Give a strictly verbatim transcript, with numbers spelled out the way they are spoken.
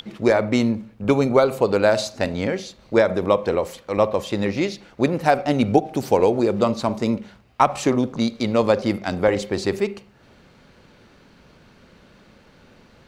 We have been doing well for the last ten years. We have developed a lot, of, a lot of synergies. We didn't have any book to follow. We have done something absolutely innovative and very specific.